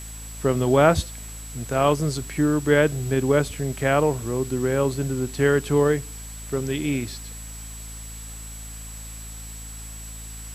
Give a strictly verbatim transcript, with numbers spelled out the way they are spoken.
From the west, and thousands of purebred Midwestern cattle rode the rails into the territory from the east.